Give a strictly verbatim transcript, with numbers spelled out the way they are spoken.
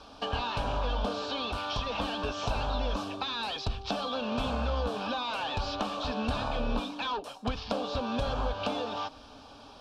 With those American